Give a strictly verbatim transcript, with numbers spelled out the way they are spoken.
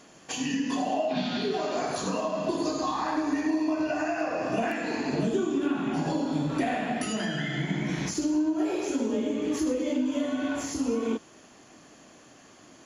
ที่ของว่าแต่เธอตุ๊กตาอยู่ในมือมันแล้วเฮ้ยมายุ่งนะโอ้ยแกสวยสวยสวยอย่างเงี้ยสวย